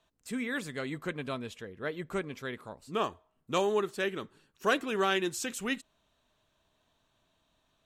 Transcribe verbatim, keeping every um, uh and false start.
two years ago, you couldn't have done this trade, right? You couldn't have traded Karlsson. No. No one would have taken him. Frankly, Ryan, in six weeks,